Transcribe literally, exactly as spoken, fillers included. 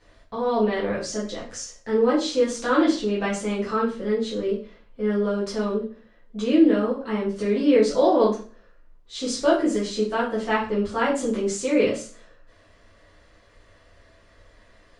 all manner of subjects, and once she astonished me by saying confidentially, in a low tone, "Do you know I am thirty years old?" She spoke as if she thought the fact implied something serious,